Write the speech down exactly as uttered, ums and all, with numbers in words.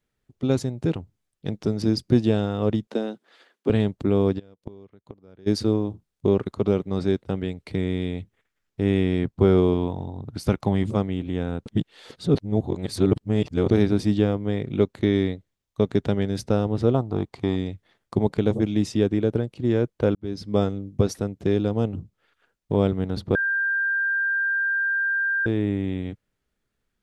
placentero. Entonces, pues ya ahorita, por ejemplo, ya puedo recordar eso, puedo recordar, no sé, también que eh, puedo estar con mi familia. Y eso no, con eso lo me, lo- pues eso sí ya me, lo que, lo que también estábamos hablando, de que como que la felicidad y la tranquilidad tal vez van bastante de la mano, o al menos para